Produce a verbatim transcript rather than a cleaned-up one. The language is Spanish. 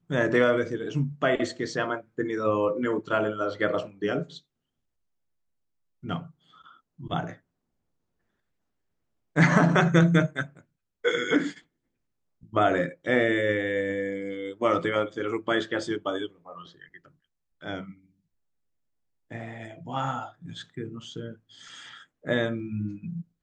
Eh, te iba a decir, es un país que se ha mantenido neutral en las guerras mundiales. No. Vale. Vale. eh, bueno, te iba a decir, es un país que ha sido invadido, pero bueno, sí, aquí también. Em, eh, buah, es que no sé. Em,